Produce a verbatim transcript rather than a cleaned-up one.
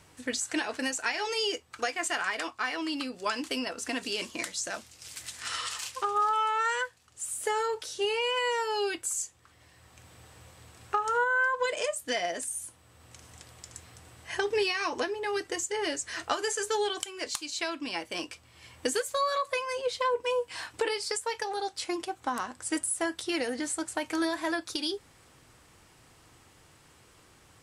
We're just gonna open this. I only, like I said, I don't, I only knew one thing that was gonna be in here, so. Aww, so cute. Aww, what is this? Help me out. Let me know what this is. Oh, this is the little thing that she showed me, I think. Is this the little thing that you showed me? But it's just like a little trinket box. It's so cute. It just looks like a little Hello Kitty.